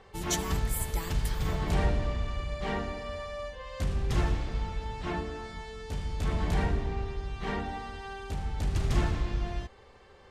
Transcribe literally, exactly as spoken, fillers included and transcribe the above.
tracks dot com.